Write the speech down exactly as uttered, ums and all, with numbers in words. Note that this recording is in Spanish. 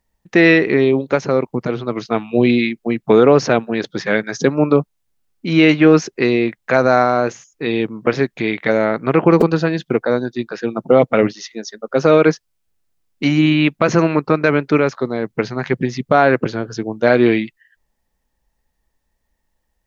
Eh, un cazador como tal es una persona muy, muy poderosa, muy especial en este mundo. Y ellos, eh, cada, eh, me parece que cada, no recuerdo cuántos años, pero cada año tienen que hacer una prueba para ver si siguen siendo cazadores. Y pasan un montón de aventuras con el personaje principal, el personaje secundario y